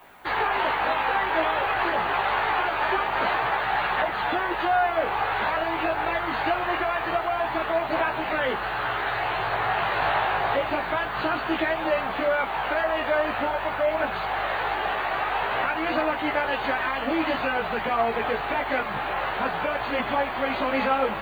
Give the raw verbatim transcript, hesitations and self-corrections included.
It's two two. And England may still be going to the World Cup automatically. It's a fantastic ending to a very, very poor performance. And he is a lucky manager, and he deserves the goal because Beckham has virtually played Greece on his own.